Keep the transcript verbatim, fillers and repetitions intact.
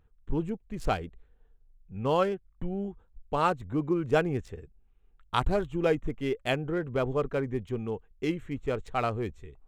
প্রযুক্তি সাইট নয় টু পাঁচ গুগল জানিয়েছে, আঠাশ জুলাই থেকে অ্যান্ড্রয়েড ব্যবহারকারীদের জন্য এই ফিচার ছাড়া হয়েছে